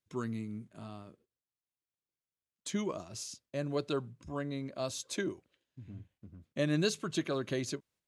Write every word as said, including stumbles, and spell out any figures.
bringing uh, to us and what they're bringing us to. Mm-hmm. Mm-hmm. And in this particular case, it